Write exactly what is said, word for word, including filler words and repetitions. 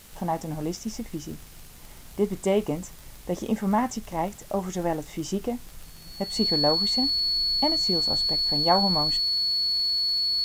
vanuit een holistische visie. Dit betekent dat je informatie krijgt over zowel het fysieke, het psychologische en het zielsaspect van jouw hormoonstelsel.